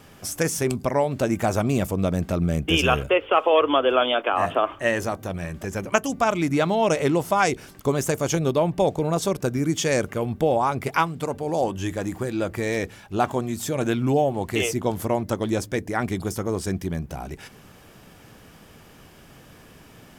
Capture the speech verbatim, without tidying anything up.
Stessa impronta di casa mia, fondamentalmente. Sì, la stessa forma della mia casa. Eh, esattamente, esattamente. Ma tu parli di amore e lo fai, come stai facendo da un po', con una sorta di ricerca un po' anche antropologica di quella che è la cognizione dell'uomo che sì. si confronta con gli aspetti anche in questo caso sentimentali.